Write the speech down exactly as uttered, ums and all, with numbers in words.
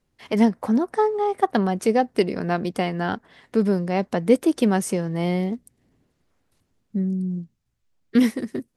え、なんかこの考え方間違ってるよな、みたいな部分がやっぱ出てきますよね。うん。